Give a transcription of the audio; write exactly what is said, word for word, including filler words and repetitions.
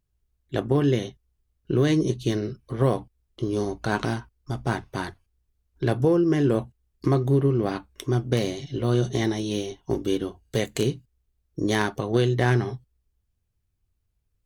labole, lweny i kin rok nyo kaka mapatpat. Labol me lok ma gudo lwak maber loyo en aye obedo peki nya pa wel dano.